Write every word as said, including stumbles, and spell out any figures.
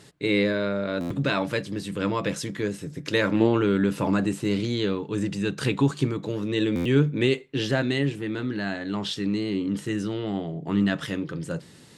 Et euh, du coup, bah, en fait, je me suis vraiment aperçu que c'était clairement le, le format des séries euh, aux épisodes très courts qui me convenait le mieux. Mais jamais je vais même la- l'enchaîner une saison en, en une après-midi comme ça.